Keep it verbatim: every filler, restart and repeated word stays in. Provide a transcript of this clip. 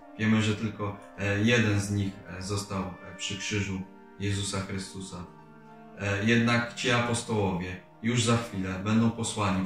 Wiemy, że tylko jeden z nich został przy krzyżu Jezusa Chrystusa. Jednak ci apostołowie już za chwilę będą posłani